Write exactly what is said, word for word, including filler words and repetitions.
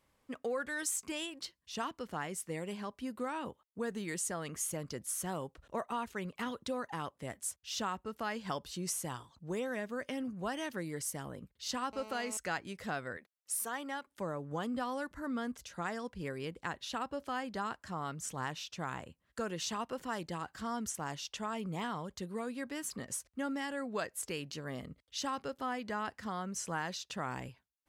Order stage? Shopify's there to help you grow. Whether you're selling scented soap or offering outdoor outfits, Shopify helps you sell. Wherever and whatever you're selling, Shopify's got you covered. Sign up for a one dollar per month trial period at shopify.com slash try. Go to shopify.com slash try now to grow your business, no matter what stage you're in. Shopify.com slash try.